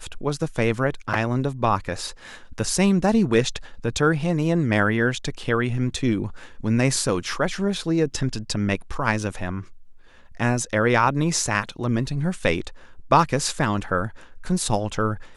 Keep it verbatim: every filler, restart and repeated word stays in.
was the favorite island of Bacchus, the same that he wished the Tyrrhenian mariners to carry him to, when they so treacherously attempted to make prize of him. As Ariadne sat lamenting her fate, Bacchus found her, consoled her,